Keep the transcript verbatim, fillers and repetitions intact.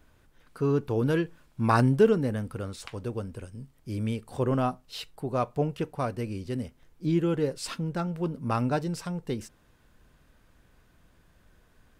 그 돈을 만들어내는 그런 소득원들은 이미 코로나 십구가 본격화되기 이전에 일월에 상당 부분 망가진 상태에 있습니다.